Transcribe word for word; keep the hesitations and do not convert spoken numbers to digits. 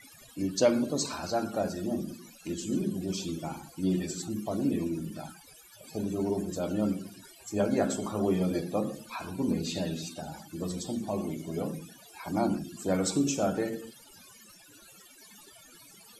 일 장부터 사 장까지는 예수님이 누구신가 이에 대해서 선포하는 내용입니다. 세부적으로 보자면 구약이 약속하고 예언했던 바로 그 메시아이시다. 이것을 선포하고 있고요. 다만 구약을 성취하되